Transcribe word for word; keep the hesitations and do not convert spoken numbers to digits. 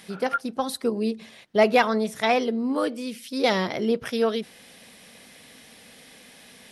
Peter qui pense que oui, la guerre en Israël modifie hein, les priorités.